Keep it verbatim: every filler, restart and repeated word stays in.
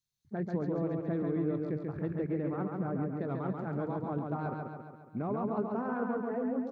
Calcio Giovane, estáis ruidos, que esta gente quiere marcha, y es que la marcha no va a faltar. No va a faltar porque hay mucho